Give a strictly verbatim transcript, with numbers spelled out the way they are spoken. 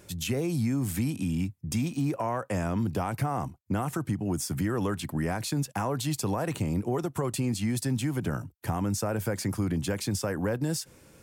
J U V E D E R M dot com. Not for people with severe allergic reactions, allergies to lidocaine, or the proteins used in Juvederm. Common side effects include injection site redness,